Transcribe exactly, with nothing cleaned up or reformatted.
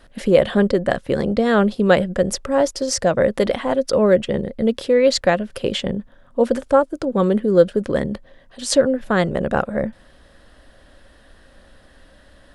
If he had hunted that feeling down, he might have been surprised to discover that it had its origin in a curious gratification over the thought that the woman who lived with Lind had a certain refinement about her.